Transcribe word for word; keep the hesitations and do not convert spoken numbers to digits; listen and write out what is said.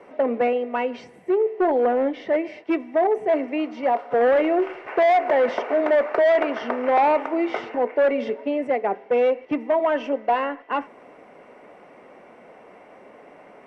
Também mais cinco lanchas que vão servir de apoio, todas com motores novos, motores de quinze H P, que vão ajudar a